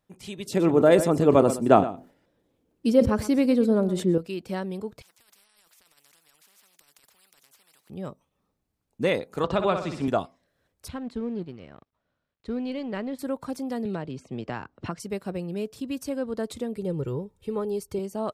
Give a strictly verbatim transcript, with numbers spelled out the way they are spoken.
티비 책을 보다의 선택을 받았습니다. 이제 박시백의 조선왕조실록이 대한민국 대표 대하 역사 만화로 명실상부하게 공연받은 셈이로군요. 네, 그렇다고 할 수 있습니다. 참 좋은 일이네요. 좋은 일은 나눌수록 커진다는 말이 있습니다. 박시백 화백님의 티비 책을 보다 출연 기념으로 휴머니스트에서